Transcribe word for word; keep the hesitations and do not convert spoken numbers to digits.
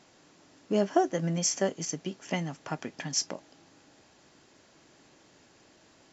we have heard the minister is a big fan of public transport